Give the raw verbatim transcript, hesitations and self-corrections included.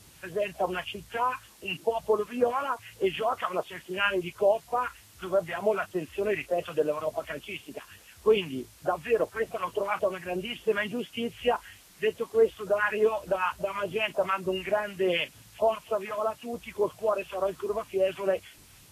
presenta una città, un popolo viola e gioca una semifinale di Coppa dove abbiamo l'attenzione, ripeto, dell'Europa calcistica. Quindi davvero questa l'ho trovata una grandissima ingiustizia. Detto questo, Dario, da, da Magenta mando un grande forza viola a tutti, col cuore sarò il Curva Fiesole